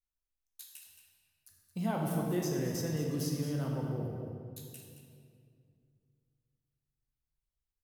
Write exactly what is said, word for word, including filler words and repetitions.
Ihe a bụ foto eserese na-egosi onye na-agba bọọlụ.